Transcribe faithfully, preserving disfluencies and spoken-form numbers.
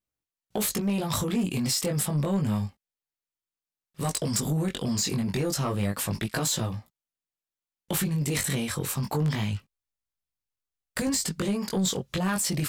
Of de melancholie in de stem van Bono? Wat ontroert ons in een beeldhouwwerk van Picasso? Of in een dichtregel van Komrij? Kunst brengt ons op plaatsen die